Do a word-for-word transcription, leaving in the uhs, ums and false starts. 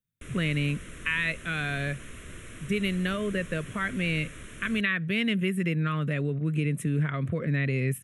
planning. I uh, didn't know that the apartment, I mean, I've been and visited and all of that. We'll, we'll get into how important that is.